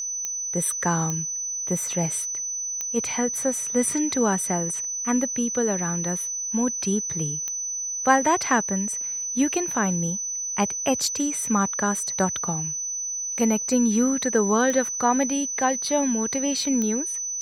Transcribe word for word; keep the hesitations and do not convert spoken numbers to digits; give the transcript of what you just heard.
This calm, this rest, it helps us listen to ourselves and the people around us more deeply. While that happens, you can find me at h t smartcast dot com, connecting you to the world of comedy, culture, motivation news